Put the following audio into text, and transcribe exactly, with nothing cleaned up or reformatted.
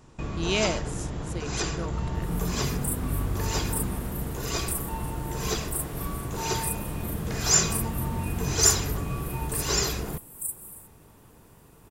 Yes, said the doctor.